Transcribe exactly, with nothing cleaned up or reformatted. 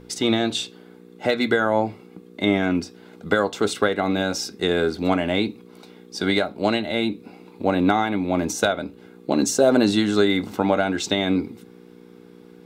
sixteen inch heavy barrel, and the barrel twist rate on this is one in eight. So we got one in eight, one in nine, and one in seven. one in seven is usually, from what I understand,